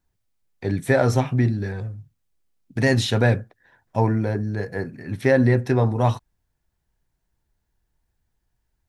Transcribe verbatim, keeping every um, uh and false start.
الفئة صاحبي ال- بتاعت الشباب، او ال- ال- الفئة اللي هي بتبقى مراهقة.